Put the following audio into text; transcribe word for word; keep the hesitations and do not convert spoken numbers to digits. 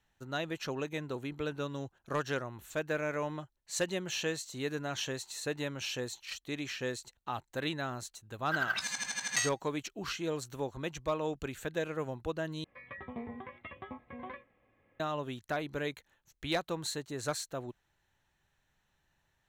s najväčšou legendou Wimbledonu Rogerom Federerom sedem šesť, jeden šesť, sedem šesť, štyri šesť a trinásť dvanásť. Djokovic ušiel z dvoch mečbalov pri Federerovom podaní. Finálový tiebreak v piatom sete za stavu